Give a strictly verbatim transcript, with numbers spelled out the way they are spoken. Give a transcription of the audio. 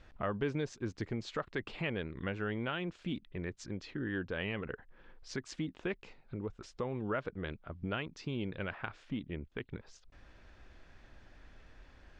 Our business is to construct a cannon measuring nine feet in its interior diameter, six feet thick, and with a stone revetment of nineteen and a half feet in thickness.